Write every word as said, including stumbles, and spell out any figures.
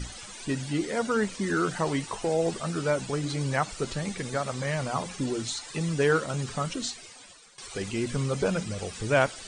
Did you ever hear how he crawled under that blazing naphtha tank and got a man out who was in there unconscious? They gave him the Bennett medal for that.